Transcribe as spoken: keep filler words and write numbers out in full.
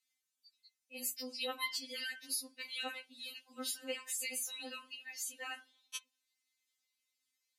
Estudió bachillerato superior y el curso de acceso a la universidad.